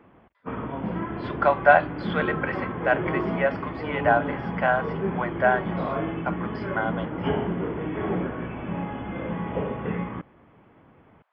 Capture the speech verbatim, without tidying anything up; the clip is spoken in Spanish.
Su caudal suele presentar crecidas considerables cada cincuenta años, aproximadamente.